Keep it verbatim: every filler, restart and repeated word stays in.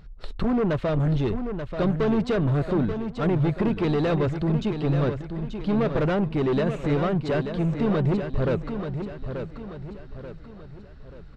स्थूल नफा म्हणजे कंपनीच्या महसूल आणि विक्री केलेल्या वस्तूंची किंमत किंवा प्रदान केलेल्या सेवांच्या किमतीमधील फरक।